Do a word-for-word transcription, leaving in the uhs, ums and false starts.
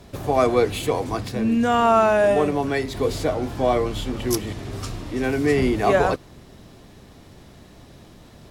Fireworks shot at my tent. No. One of my mates got set on fire on St George's. You know what I mean? Yeah. I've got a